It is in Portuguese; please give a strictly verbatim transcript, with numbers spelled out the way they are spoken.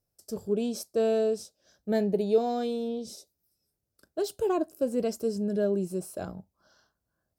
terroristas, mandriões. Vamos parar de fazer esta generalização.